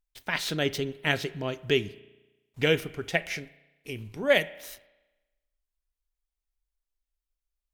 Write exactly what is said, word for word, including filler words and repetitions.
fascinating as it might be, go for protection in breadth,